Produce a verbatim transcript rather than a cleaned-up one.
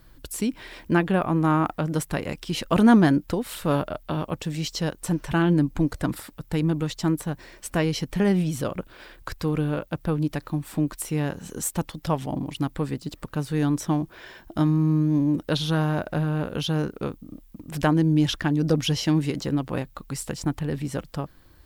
nagle ona dostaje jakichś ornamentów. Oczywiście centralnym punktem w tej meblościance staje się telewizor, który pełni taką funkcję statutową, można powiedzieć, pokazującą, że, że w danym mieszkaniu dobrze się wiedzie, no bo jak kogoś stać na telewizor, to